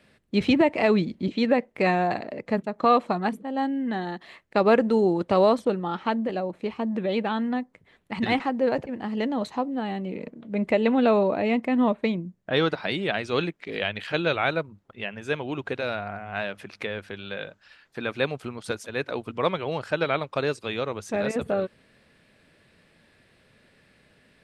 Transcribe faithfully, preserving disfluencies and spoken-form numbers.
يفيدك قوي، يفيدك آه، كثقافة مثلا، آه، كبرضو تواصل مع حد لو في حد بعيد عنك. احنا اي حد دلوقتي من اهلنا واصحابنا يعني بنكلمه لو ايا كان هو فين. ايوه ده حقيقي. عايز اقول لك يعني خلى العالم يعني زي ما بيقولوا كده في الك... في ال... في الافلام وفي المسلسلات او في البرامج عموما، خلى العالم قريه صغيره بس للاسف. كارثة.